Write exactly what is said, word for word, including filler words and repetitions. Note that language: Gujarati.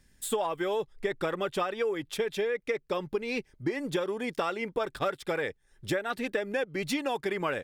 ગુસ્સો આવ્યો કે કર્મચારીઓ ઇચ્છે છે કે કંપની બિનજરૂરી તાલીમ પર ખર્ચ કરે, જેનાથી તેમને બીજી નોકરી મળે.